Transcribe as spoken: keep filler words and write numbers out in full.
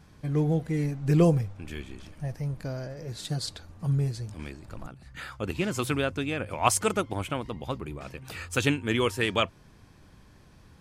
लोगों के दिलों में। जी जी जी I think it's just amazing amazing कमाल है। और देखिए ना, सबसे बड़ी बात तो यार ऑस्कर तक पहुंचना मतलब बहुत बड़ी बात है। सचिन, मेरी ओर से एक बार